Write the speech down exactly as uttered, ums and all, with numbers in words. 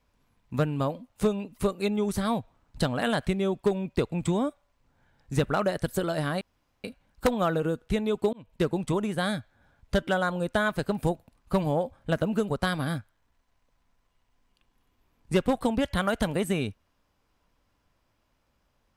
Vân Mộng, Phương Phượng Yên Nhu sao? Chẳng lẽ là Thiên Yêu Cung tiểu công chúa? Diệp lão đệ thật sự lợi hại, không ngờ là được Thiên Yêu Cung tiểu công chúa đi ra, thật là làm người ta phải khâm phục, không hổ là tấm gương của ta mà. Diệp Phúc không biết hắn nói thầm cái gì,